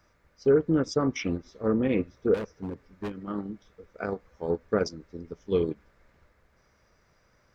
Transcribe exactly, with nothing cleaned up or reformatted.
Certain assumptions are made to estimate the amount of alcohol present in the fluid.